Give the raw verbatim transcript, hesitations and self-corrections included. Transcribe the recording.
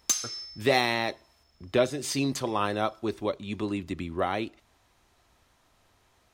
that doesn't seem to line up with what you believe to be right,